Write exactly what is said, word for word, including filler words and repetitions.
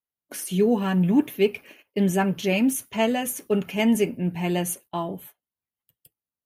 Johann Ludwig im Sankt James Palace und Kensington Palace auf.